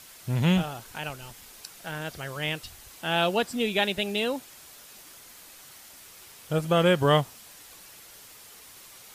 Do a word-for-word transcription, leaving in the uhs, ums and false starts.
Mm-hmm. Uh, I don't know. Uh, that's my rant. Uh, what's new? You got anything new? That's about it, bro.